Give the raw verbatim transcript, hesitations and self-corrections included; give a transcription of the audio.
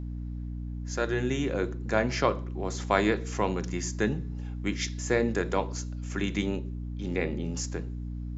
Suddenly a gunshot was fired from a distance, which sent the dogs fleeing in an instant.